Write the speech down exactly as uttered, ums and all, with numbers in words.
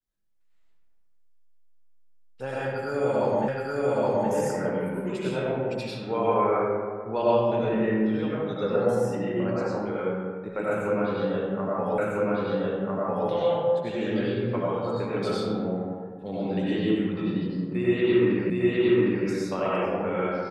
D'accord, d'accord. Mais ça, c'est quand même cool justement qu'on puisse pouvoir, euh, pouvoir donc redonner des mesures, notamment si c'est par exemple euh, des patrimoines, j'imagine, importants, importants, parce que j'imagine que parfois certaines personnes vont, vont déléguer du coup des liquidités ou des, ou des flux par exemple.